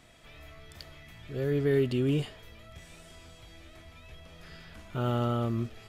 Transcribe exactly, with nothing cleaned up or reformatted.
Very, very dewy. Um,